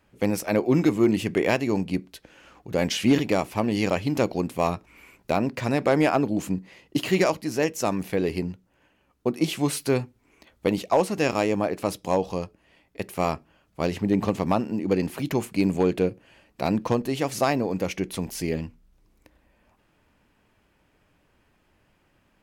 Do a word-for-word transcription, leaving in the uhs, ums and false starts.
Wenn es eine ungewöhnliche Beerdigung gibt oder ein schwieriger familiärer Hintergrund war, dann kann er bei mir anrufen. Ich kriege auch die seltsamen Fälle hin. Und ich wusste, wenn ich außer der Reihe mal etwas brauche, etwa weil ich mit den Konfirmanden über den Friedhof gehen wollte, dann konnte ich auf seine Unterstützung zählen.